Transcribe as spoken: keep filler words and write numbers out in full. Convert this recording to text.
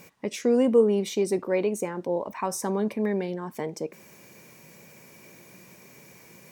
I truly believe she is a great example of how someone can remain authentic.